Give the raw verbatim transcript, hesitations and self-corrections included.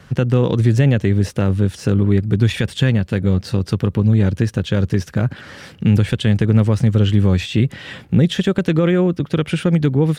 do odwiedzenia tej wystawy w celu jakby doświadczenia tego, co, co proponuje artysta czy artystka, doświadczenia tego na własnej wrażliwości. No i trzecią kategorią, która przyszła mi do głowy